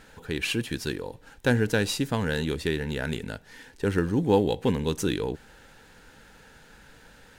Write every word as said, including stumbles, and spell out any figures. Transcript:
可以失去自由。但是在西方人有些人眼里呢，就是如果我不能够自由，